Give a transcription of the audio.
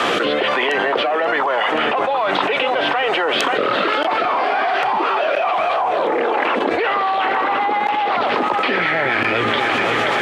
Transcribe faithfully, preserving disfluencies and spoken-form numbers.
The aliens are everywhere. Avoid speaking to strangers.